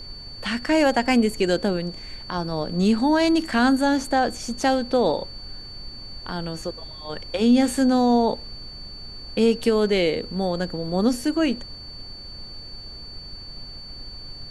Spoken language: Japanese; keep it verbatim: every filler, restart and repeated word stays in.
高いは高いんですけど、多分、あの、日本円に換算した、しちゃうと、あの、その、円安の影響でもうなんかもうものすごい